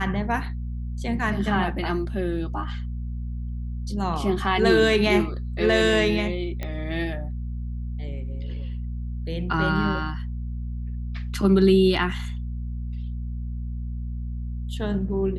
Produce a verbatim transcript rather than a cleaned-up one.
คานได้ปะเชียงคานจังหวัดเป็นอำเภอปะหรอเชียงคานเลยไงเลยไงเออเออเป็นเป็นอยู่ชลบุรีอะชลบุรี